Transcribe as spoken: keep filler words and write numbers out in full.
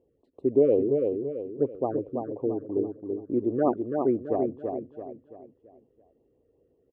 Today, replied he coldly, you do not prejudge.